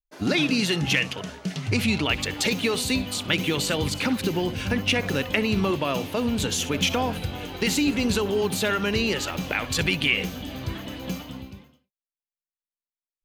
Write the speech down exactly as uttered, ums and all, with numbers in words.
Ladies and gentlemen, if you'd like to take your seats, make yourselves comfortable, and check that any mobile phones are switched off, this evening's award ceremony is about to begin.